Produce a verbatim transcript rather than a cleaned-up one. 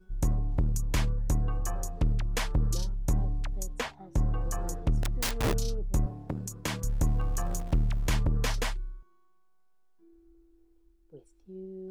With you.